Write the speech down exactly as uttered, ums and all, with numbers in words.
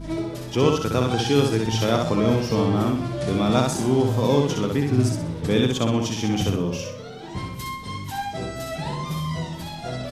ג'ורג' כתב את השיר הזה כשהיה חולה ומשועמם במהלך סיבוב הופעות של הביטלס ב-אלף תשע מאות שישים ושלוש.